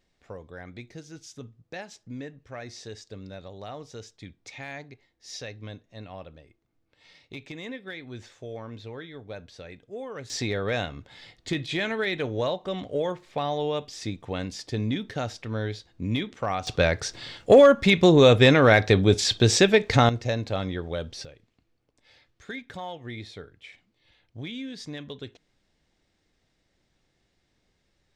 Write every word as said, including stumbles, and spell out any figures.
program because it's the best mid-price system that allows us to tag, segment, and automate. It can integrate with Forms or your website or a C R M to generate a welcome or follow-up sequence to new customers, new prospects, or people who have interacted with specific content on your website. Pre-call research. We use Nimble to